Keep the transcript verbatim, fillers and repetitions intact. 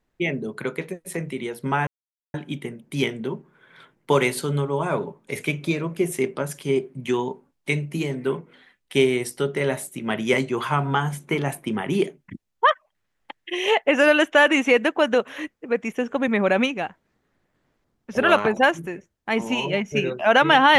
Entiendo, creo que te sentirías mal y te entiendo, por eso no lo hago. Es que quiero que sepas que yo entiendo que esto te lastimaría y yo jamás te lastimaría. Eso no lo estabas diciendo cuando te metiste con mi mejor amiga. Eso no lo Wow, pensaste. Ay, sí, ay, no, sí. pero es Ahora me que... deja